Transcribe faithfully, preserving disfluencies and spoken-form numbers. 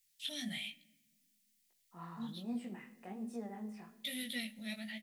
算了哎。啊，明天去买，赶紧记在单子上。对对对，我要把它